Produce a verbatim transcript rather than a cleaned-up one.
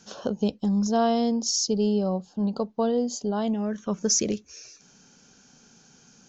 The ancient city of Nicopolis lay north of the city.